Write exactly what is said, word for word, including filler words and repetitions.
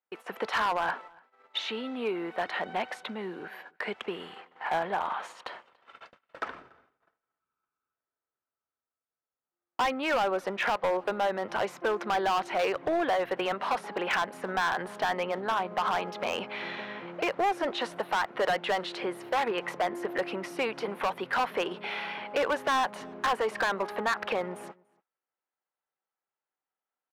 of the tower, she knew that her next move could be her last. I knew I was in trouble the moment I spilled my latte all over the impossibly handsome man standing in line behind me. It wasn't just the fact that I drenched his very expensive-looking suit in frothy coffee. It was that, as I scrambled for napkins,